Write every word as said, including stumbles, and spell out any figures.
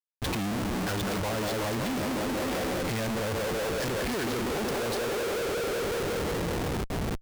as advised by me. And uh, it appears in both of us